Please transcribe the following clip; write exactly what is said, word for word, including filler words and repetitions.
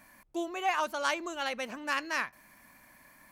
กูไม่ได้เอาสไลด์มึงอะไรไปทั้งนั้นน่ะ